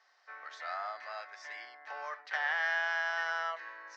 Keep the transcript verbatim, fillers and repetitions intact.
or some other seaport town.